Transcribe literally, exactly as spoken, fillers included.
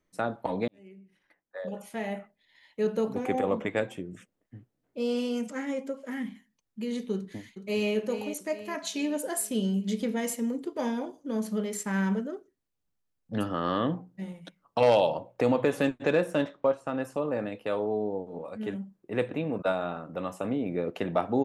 sabe, com alguém, Boto fé. Eu tô do que pelo com. aplicativo. É, ai, eu tô. Ai, de tudo. Hum. É, eu tô com expectativas, assim, de que vai ser muito bom nosso rolê sábado. Aham. É. Ó, tem uma pessoa interessante que pode estar nesse rolê, né? Que é o. Aquele, Hum. ele é primo da, da nossa amiga, aquele barbudo.